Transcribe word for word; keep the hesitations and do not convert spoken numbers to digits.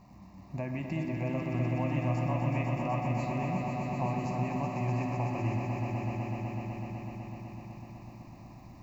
Diabetes developed when the body does not make enough insulin or is unable to use it properly.